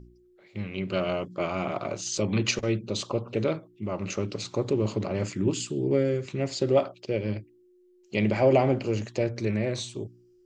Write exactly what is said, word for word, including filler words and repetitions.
يعني بسبميت شوية تاسكات كده، بعمل شوية تاسكات وباخد عليها فلوس، وفي نفس الوقت آه، يعني بحاول أعمل بروجكتات لناس